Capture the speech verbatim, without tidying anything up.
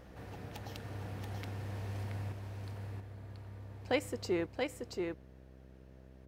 Place the tube, place the tube.